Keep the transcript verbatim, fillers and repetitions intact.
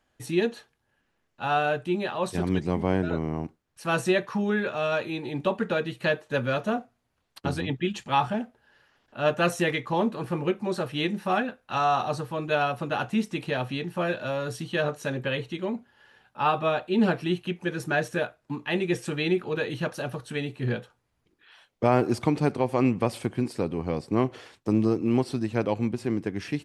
äh, Dinge Ja, auszudrücken. mittlerweile, ja. Zwar sehr cool äh, in, in Doppeldeutigkeit der Wörter, also Mhm. in Bildsprache, äh, das sehr gekonnt und vom Rhythmus auf jeden Fall, äh, also von der, von der Artistik her auf jeden Fall, äh, sicher hat es seine Berechtigung, aber inhaltlich gibt mir das meiste um einiges zu wenig oder ich habe es einfach zu wenig gehört. Ja, es kommt halt drauf an, was für Künstler du hörst, ne? Dann, dann musst du dich halt auch ein bisschen mit der Geschichte